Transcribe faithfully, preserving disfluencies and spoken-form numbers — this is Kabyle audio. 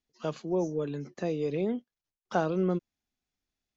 Ɣef wawal n tayri qqaren Mamadu.